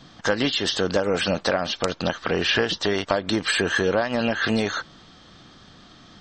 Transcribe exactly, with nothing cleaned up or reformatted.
Количество дорожно-транспортных происшествий, погибших и раненых в них